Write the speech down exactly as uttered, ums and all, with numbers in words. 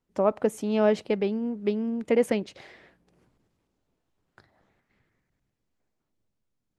tópico, assim, eu acho que é bem, bem interessante.